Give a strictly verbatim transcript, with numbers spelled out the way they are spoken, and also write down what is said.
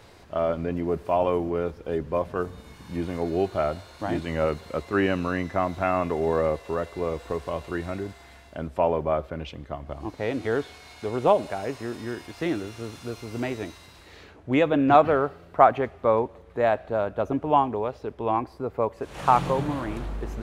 Uh, and then you would follow with a buffer using a wool pad, right. using a, a three M marine compound or a Forecla Profile three hundred, and followed by a finishing compound. Okay, and here's the result, guys. You're, you're seeing this is, this is amazing. We have another project boat that uh, doesn't belong to us. It belongs to the folks at Taco Marine. It's the